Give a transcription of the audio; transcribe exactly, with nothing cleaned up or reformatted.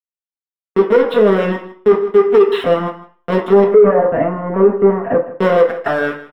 Eventually, his depiction was revealed and Nathan observed her.